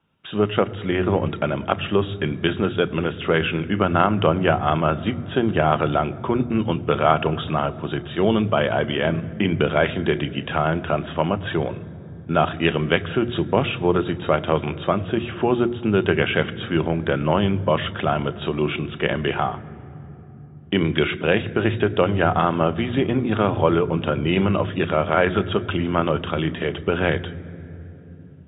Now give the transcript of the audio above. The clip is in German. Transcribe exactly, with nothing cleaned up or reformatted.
Betriebswirtschaftslehre und einem Abschluss in Business Administration übernahm Donja Amer siebzehn Jahre lang kunden- und beratungsnahe Positionen bei I B M in Bereichen der digitalen Transformation. Nach ihrem Wechsel zu Bosch wurde sie zweitausendzwanzig Vorsitzende der Geschäftsführung der neuen Bosch Climate Solutions GmbH. Im Gespräch berichtet Donja Amer, wie sie in ihrer Rolle Unternehmen auf ihrer Reise zur Klimaneutralität berät.